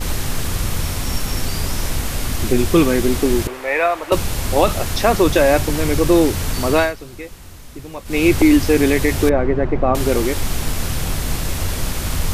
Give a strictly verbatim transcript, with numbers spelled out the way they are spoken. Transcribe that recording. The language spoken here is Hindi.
बिल्कुल भाई, बिल्कुल बिल्कुल। मेरा मतलब बहुत अच्छा सोचा यार तुमने, मेरे को तो मजा आया सुन के कि तुम अपने ही फील्ड से रिलेटेड कोई आगे जाके काम करोगे।